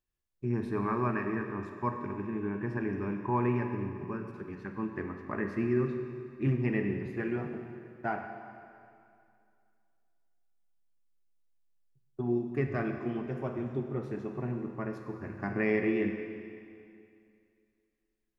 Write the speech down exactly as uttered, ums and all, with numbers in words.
y gestión aduanera y de transporte, lo que significa que saliendo del cole ya tenía un poco de experiencia con temas parecidos y la ingeniería industrial lo iba a complementar. ¿Tú qué tal? ¿Cómo te fue a ti en tu proceso, por ejemplo, para escoger carrera y el...